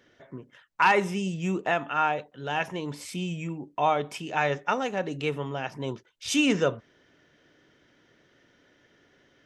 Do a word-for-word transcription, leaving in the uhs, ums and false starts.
I Z U M I, last name C U R T I S. I like how they gave him last names. She is a